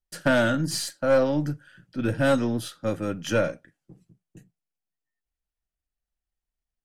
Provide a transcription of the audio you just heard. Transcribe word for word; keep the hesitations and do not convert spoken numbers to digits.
hands held to the handles of a jug.